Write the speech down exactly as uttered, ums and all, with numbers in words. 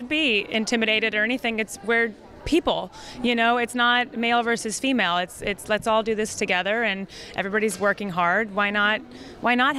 be intimidated or anything. It's we're people, you know, it's not male versus female. It's it's let's all do this together, and everybody's working hard. Why not? Why not?